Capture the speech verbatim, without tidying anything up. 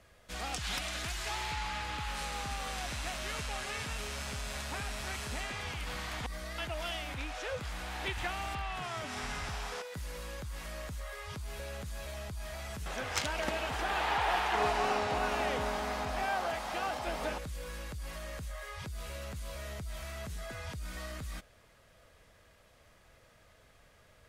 Can you believe it? Patrick Kane in the lane. He shoots. He scores. It's centered in a shot. Eric Gustafson.